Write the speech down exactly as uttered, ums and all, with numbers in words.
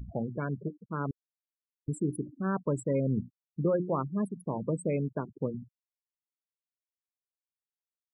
ของการคุกคาม สี่สิบห้าเปอร์เซ็นต์ โดยกว่า ห้าสิบสองเปอร์เซ็นต์ จากผล